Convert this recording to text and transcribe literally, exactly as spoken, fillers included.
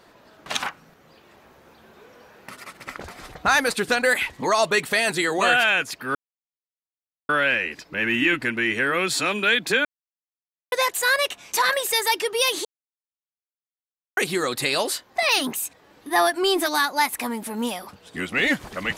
Hi, Mister Thunder. We're all big fans of your work. That's great. Great. Maybe you can be heroes someday, too. That Sonic? Tommy says I could be a hero. A hero, Tails. Thanks. Though it means a lot less coming from you. Excuse me? Coming